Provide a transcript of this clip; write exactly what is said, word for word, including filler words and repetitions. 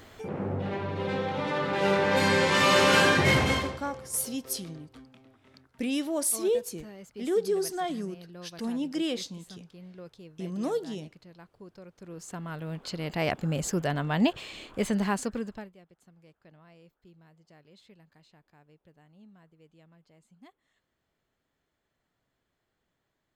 Это как светильник. При его свете люди узнают, что они грешники. И многие